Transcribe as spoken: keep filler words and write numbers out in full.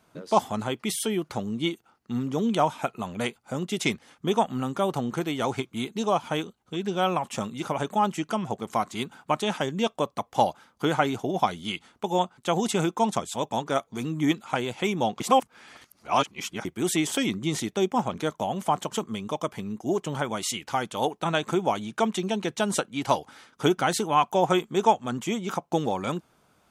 北韓係必須要同意唔擁有核能力。響之前，美國唔能夠同佢哋有協議，呢個係佢哋嘅立場，以及係關注今後嘅發展，或者係呢一個突破，佢係好懷疑。不過就好似佢剛才所講嘅，永遠係希望。表示雖然現時對北韓嘅講法作出明確嘅評估，仲係為時太早，但係佢懷疑金正恩嘅真實意圖。佢解釋話，過去美國民主以及共和兩